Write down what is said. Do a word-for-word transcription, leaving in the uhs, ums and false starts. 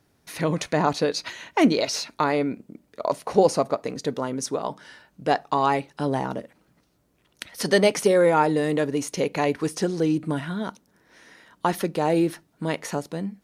felt about it. And yes, I'm, of course I've got things to blame as well, but I allowed it. So the next area I learned over this decade was to lead my heart. I forgave my ex-husband.